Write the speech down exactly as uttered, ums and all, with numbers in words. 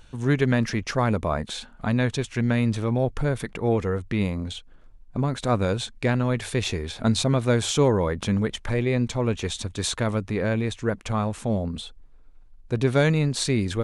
rudimentary trilobites, I noticed remains of a more perfect order of beings, amongst others ganoid fishes and some of those sauroids in which paleontologists have discovered the earliest reptile forms. The Devonian seas were